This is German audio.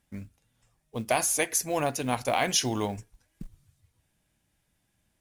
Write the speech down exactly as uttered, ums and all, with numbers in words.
Und das sechs Monate nach der Einschulung.